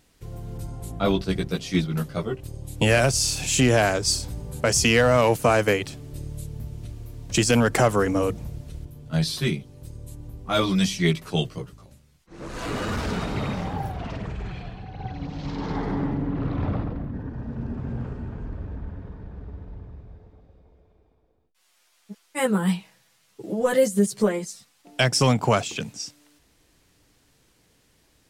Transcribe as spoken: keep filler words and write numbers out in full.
I will take it that she's been recovered? Yes, she has. By Sierra zero five eight. She's in recovery mode. I see. I will initiate Cole Protocol. Where am I? What is this place? Excellent questions.